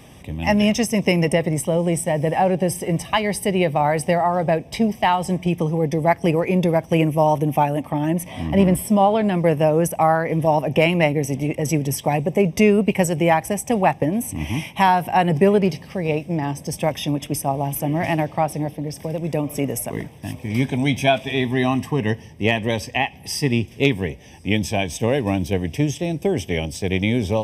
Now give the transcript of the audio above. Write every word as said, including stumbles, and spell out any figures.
community. And the interesting thing that Deputy Slowly said, that out of this entire city of ours, there are about two thousand people who are directly or indirectly involved in violent crimes. Mm-hmm. An even smaller number of those are involved, gangbangers, as you, as you described, but they do, because of the access to weapons, mm-hmm. have an ability to create mass destruction, which we saw last summer, and are crossing our fingers for that we don't see this summer. Great. Thank you. You can reach out to Avery on Twitter, the address at City Avery. The Inside Story runs every Tuesday and Thursday on City News.